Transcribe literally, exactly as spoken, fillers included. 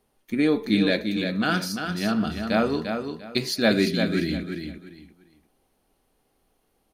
Creo que la que más me ha marcado es la de Librero.